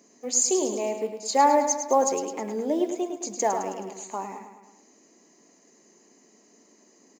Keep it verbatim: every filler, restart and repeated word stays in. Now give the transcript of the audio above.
Orsino with Jared's body and leaves him to die in the fire.